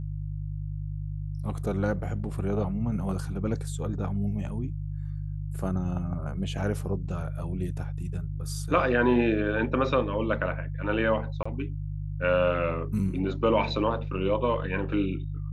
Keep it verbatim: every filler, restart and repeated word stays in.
اكتر لاعب بحبه في الرياضه عموما، هو خلي بالك السؤال ده عمومي قوي، فانا مش عارف ارد اقول ايه تحديدا، بس لا يعني، انت مثلا اقول لك على حاجه، انا ليا واحد صاحبي آه امم بالنسبه له احسن واحد في الرياضه، يعني في